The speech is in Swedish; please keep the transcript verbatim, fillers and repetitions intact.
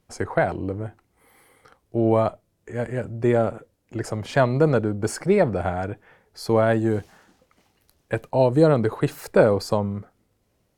sig själv. Och jag, jag, det jag liksom kände när du beskrev det här, så är ju ett avgörande skifte, och som